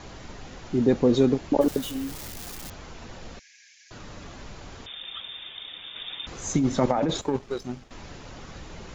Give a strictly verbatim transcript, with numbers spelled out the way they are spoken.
E depois eu dou uma olhadinha. Sim, são vários corpos, né?